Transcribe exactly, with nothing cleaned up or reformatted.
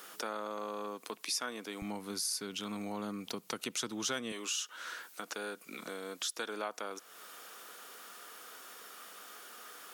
to podpisanie tej umowy z Johnem Wallem to takie przedłużenie już na te cztery lata